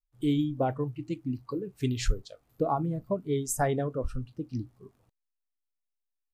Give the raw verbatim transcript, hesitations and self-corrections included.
এই বাটনটিতে ক্লিক করলে ফিনিশ হয়ে যাবে। তো আমি এখন এই সাইন আউট অপশনটিতে ক্লিক করব।